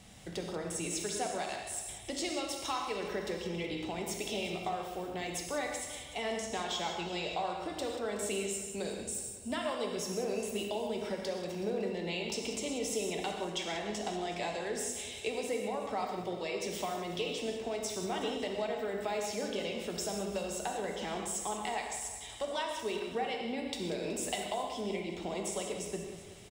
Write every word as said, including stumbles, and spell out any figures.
cryptocurrencies for subreddits. The two most popular crypto community points became our Fortnite's Bricks and, not shockingly, our cryptocurrency's Moons. Not only was Moons the only crypto with Moon in the name to continue seeing an upward trend, unlike others, it was a more profitable way to farm engagement points for money than whatever advice you're getting from some of those other accounts on X. But last week, Reddit nuked Moons and all community points like it was the